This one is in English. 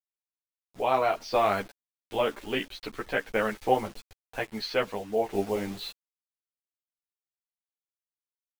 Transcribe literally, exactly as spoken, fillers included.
While outside, Bloke leaps to protect their informant, taking several mortal wounds.